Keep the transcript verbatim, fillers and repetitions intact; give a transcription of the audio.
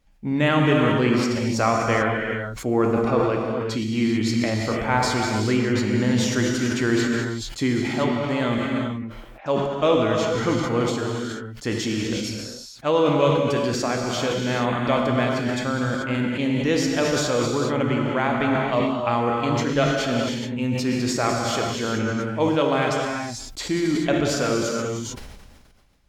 now been released and he's out there for the public to use, and for pastors and leaders and ministry teachers to help them help others grow closer to Jesus. Hello and welcome to Discipleship Now. I'm Doctor Matthew Turner, and in this episode, we're going to be wrapping up our introduction into discipleship journey. Over the last two episodes,